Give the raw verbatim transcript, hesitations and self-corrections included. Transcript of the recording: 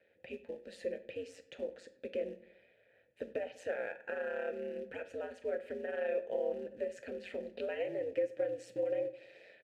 people, the sooner peace talks begin, the better. Um, perhaps the last word for now on this comes from Glenn in Gisborne this morning.